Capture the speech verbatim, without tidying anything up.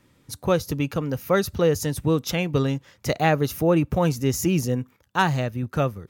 quest to become the first player since Wilt Chamberlain to average forty points this season, I have you covered.